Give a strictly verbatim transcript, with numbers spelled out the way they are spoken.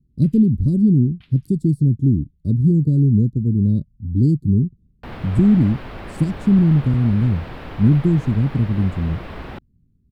అతని భార్యను హత్య చేసినట్లు అభియోగాలు మోపబడిన బ్లేక్ను జ్యూరీ సాక్ష్యం లేని కారణంగా నిర్దోషిగా ప్రకటించింది.